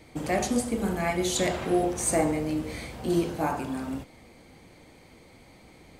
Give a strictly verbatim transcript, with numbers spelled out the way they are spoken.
Tečnostima najviše u semenim i vaginalnim.